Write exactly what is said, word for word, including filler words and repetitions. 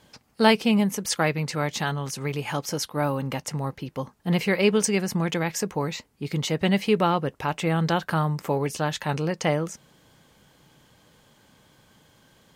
Liking and subscribing to our channels really helps us grow and get to more people. And if you're able to give us more direct support, you can chip in a few bob at patreon.com forward slash candlelit tales.